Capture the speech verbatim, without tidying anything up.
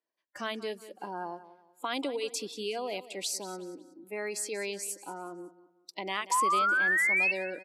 kind of uh, find a way to heal after some very serious um, an accident and some other